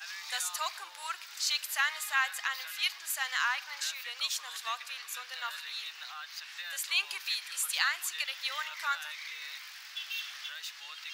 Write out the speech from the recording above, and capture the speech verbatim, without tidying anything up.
Das Toggenburg schickt seinerseits einen Viertel seiner eigenen Schüler nicht nach Schwattwil, sondern nach Wiel. Das Linkgebiet ist die einzige Region im Kanton